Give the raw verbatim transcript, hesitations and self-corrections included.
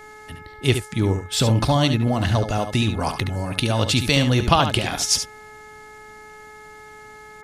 If you're so inclined and want to help out the Rock and Roll Archaeology family of podcasts,